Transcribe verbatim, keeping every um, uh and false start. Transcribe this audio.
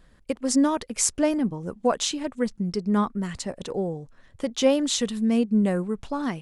It was not explainable that what she had written did not matter at all, that James should have made no reply.